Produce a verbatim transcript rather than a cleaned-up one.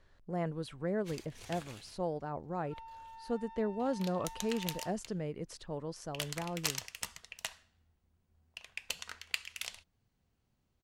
Land was rarely, if ever, sold outright, so that there was no occasion to estimate its total selling value.